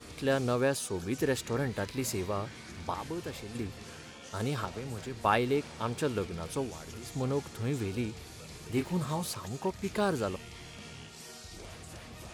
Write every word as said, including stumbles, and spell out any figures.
इतल्या नव्या सोबीत रॅस्टोरंटांतली सेवा बाबत आशिल्ली आनी हांवें म्हजे बायलेक आमच्या लग्नाचो वाडदीस मनोवंक थंय व्हेली देखून हांव सामको पिकार जालों.